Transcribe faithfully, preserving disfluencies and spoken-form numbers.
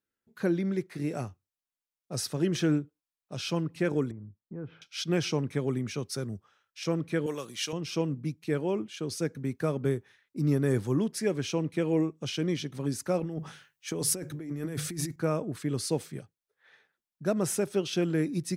קלים לקריאה. הספרים של השון קרולים, יש שני שון קרולים שהוצאנו, שון קרול הראשון, שון בי קרול, שעוסק בעיקר בענייני אבולוציה, ושון קרול השני שכבר הזכרנו, שעוסק בענייני פיזיקה ופילוסופיה. גם הספר של איציק